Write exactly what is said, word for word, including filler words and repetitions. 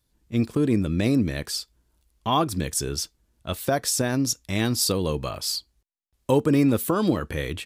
including the main mix, aux mixes, effects sends, and solo bus. Opening the firmware page,